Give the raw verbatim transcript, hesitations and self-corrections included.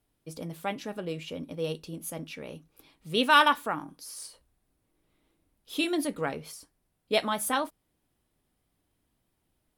in the French Revolution in the eighteenth century. Viva la France! Humans are gross, yet myself